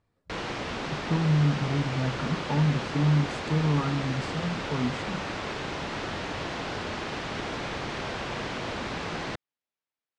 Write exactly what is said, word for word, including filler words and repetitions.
The two men hurried back and found the female still lying in the same position.